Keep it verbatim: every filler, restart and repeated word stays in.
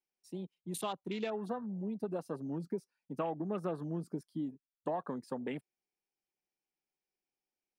Sim, e só a trilha usa muito dessas músicas, então algumas das músicas que tocam e que são bem